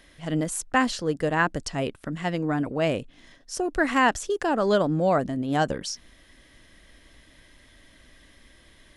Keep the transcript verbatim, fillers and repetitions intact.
He had an especially good appetite from having run away, so perhaps he got a little more than the others.